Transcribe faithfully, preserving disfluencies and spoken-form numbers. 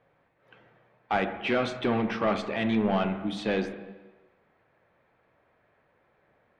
I just don't trust anyone who says